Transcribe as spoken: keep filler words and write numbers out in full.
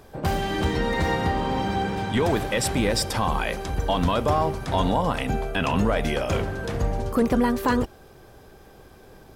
You're with เอส บี เอส Thai on mobile, online and on radio. คุณกำลังฟัง